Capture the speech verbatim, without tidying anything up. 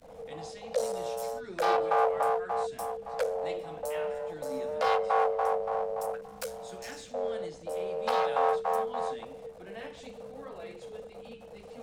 And the same thing is true with our heart centers. They come after the event. So S one is the A V valves pausing, but it actually correlates with the, e the Q